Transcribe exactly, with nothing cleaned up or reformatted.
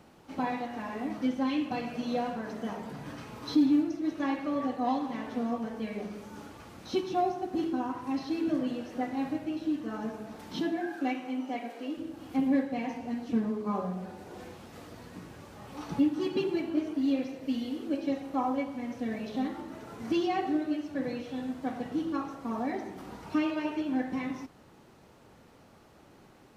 Inspired attire designed by Zia herself. She used recycled and all natural materials. She chose the peacock as she believes that everything she does should reflect integrity and her best and true color. In keeping with this year's theme, which is solid menstruation, Zia drew inspiration from the peacock's colors, highlighting her pants